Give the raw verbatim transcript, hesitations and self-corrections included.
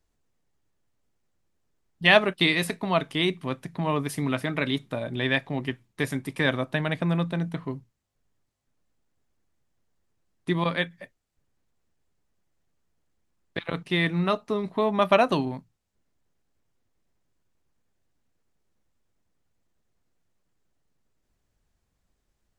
Ya, pero es que ese es como arcade, pues este es como de simulación realista. La idea es como que te sentís que de verdad estás manejando nota en este juego. Tipo, eh, eh, pero es que en un auto es un juego más barato, po.